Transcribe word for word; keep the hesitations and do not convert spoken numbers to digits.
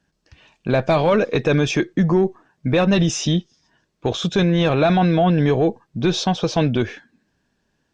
La parole est à Monsieur Ugo Bernalicis, pour soutenir l'amendement numéro deux cent soixante-deux.